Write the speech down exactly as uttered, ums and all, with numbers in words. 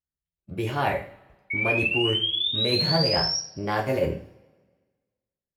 Bihar, Manipur, Meghalaya, Nagaland.